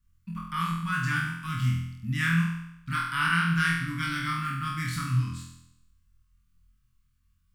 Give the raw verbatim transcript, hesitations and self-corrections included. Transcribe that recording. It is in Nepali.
आउटमा जानु अघि न्यानो र आरामदायक लुगा लगाउन नबिर्सनुहोस्।